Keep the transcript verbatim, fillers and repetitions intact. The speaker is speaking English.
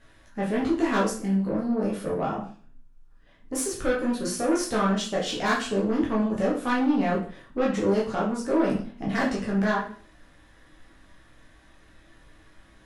I've rented the house and am going away for a while." Missus Perkins was so astonished that she actually went home without finding out where Julia Cloud was going, and had to come back